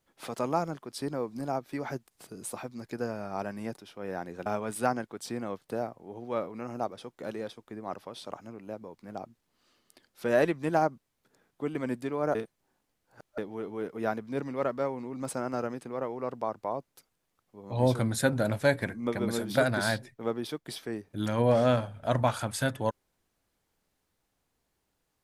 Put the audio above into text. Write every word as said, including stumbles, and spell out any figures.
فطلعنا الكوتشينة وبنلعب في واحد صاحبنا كده على نياته شوية يعني غالبا وزعنا الكوتشينة وبتاع، وهو قلنا له هنلعب اشك، قال ايه اشك دي معرفهاش، شرحنا له اللعبة وبنلعب. فقال لي بنلعب كل ما نديله ورق و- و- ويعني بنرمي الورق بقى ونقول مثلا انا رميت الورق واقول اربع اربعات، وما هو كان بيشك مصدق، انا فاكر ما كان ب- ما مصدقنا بيشكش عادي. ما بيشكش فيا. اللي هو اه اربع خمسات